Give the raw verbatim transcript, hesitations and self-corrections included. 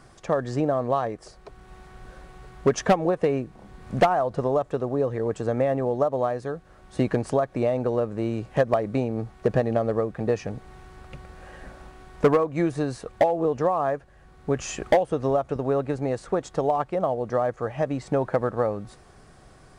charged xenon lights, which come with a dial to the left of the wheel here, which is a manual levelizer, so you can select the angle of the headlight beam depending on the road condition. The Rogue uses all-wheel drive, which also to the left of the wheel gives me a switch to lock in all-wheel drive for heavy snow-covered roads.